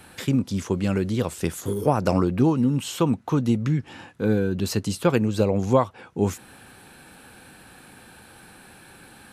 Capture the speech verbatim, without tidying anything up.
Crime qui, il faut bien le dire, fait froid dans le dos. Nous ne sommes qu'au début euh, de cette histoire et nous allons voir au